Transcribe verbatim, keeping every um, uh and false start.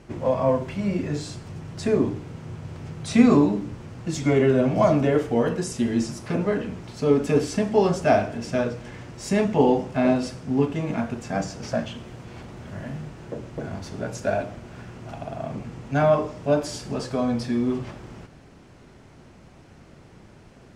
Well, our P is two. two is greater than one, therefore the series is convergent. So it's as simple as that. It's as simple as looking at the test, essentially. All right. Uh, so that's that. Um, now let's let's go into